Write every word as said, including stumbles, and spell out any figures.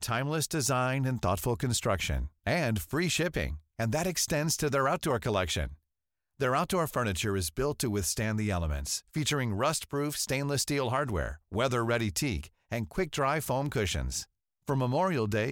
Timeless design and thoughtful construction, and free shipping, and that extends to their outdoor collection. Their outdoor furniture is built to withstand the elements, featuring rust-proof stainless steel hardware, weather-ready teak, and quick-dry foam cushions. For Memorial Day,